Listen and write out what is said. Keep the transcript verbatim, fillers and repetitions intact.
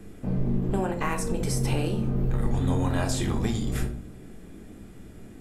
No one asked me to stay. Well, no one asked you to leave.